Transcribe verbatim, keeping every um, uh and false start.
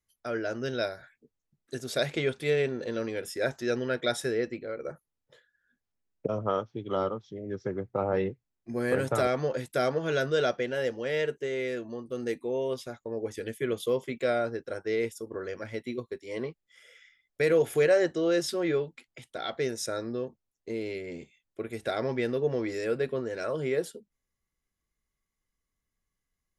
hablando en la... Tú sabes que yo estoy en, en la universidad, estoy dando una clase de ética, ¿verdad? Ajá, sí, claro, sí, yo sé que estás ahí. Bueno, Cuéntame. estábamos, estábamos hablando de la pena de muerte, de un montón de cosas, como cuestiones filosóficas detrás de esto, problemas éticos que tiene. Pero fuera de todo eso, yo estaba pensando, eh, porque estábamos viendo como videos de condenados y eso,